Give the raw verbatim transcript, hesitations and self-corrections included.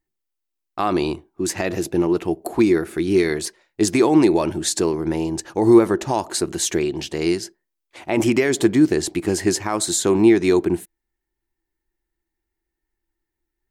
Ami, whose head has been a little queer for years, is the only one who still remains, or who ever talks of the strange days. And he dares to do this because his house is so near the open field.